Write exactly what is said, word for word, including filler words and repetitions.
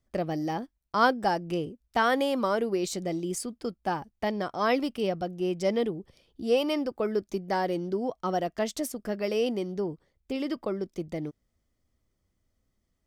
ಮಾತ್ರವಲ್ಲ, ಆಗಾಗ್ಗೆ ತಾನೇ ಮಾರುವೇಷದಲ್ಲಿ ಸುತ್ತುತ್ತಾ ತನ್ನ ಆಳ್ವಿಕೆಯ ಬಗ್ಗೆ ಜನರು ಏನೆಂದುಕೊಳ್ಳುತ್ತಿದ್ದಾರೆಂದೂ ಅವರ ಕಷ್ಟಸುಖಗಳೇನೆಂದು ತಿಳಿದುಕೊಳ್ಳುತ್ತಿದ್ದನು.